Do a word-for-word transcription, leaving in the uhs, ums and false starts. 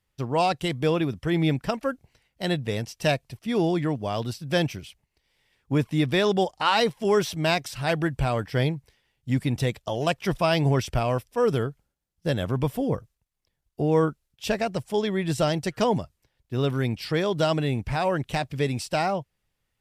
The raw capability with premium comfort and advanced tech to fuel your wildest adventures. With the available iForce Max hybrid powertrain, you can take electrifying horsepower further than ever before. Or check out the fully redesigned Tacoma, delivering trail-dominating power and captivating style